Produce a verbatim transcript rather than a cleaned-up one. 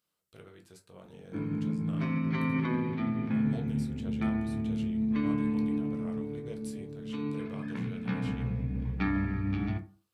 Prvé vycestovanie je účasť na modnej súťaži alebo súťaži mladých modných návrhárov v Liberci, takže treba držať našim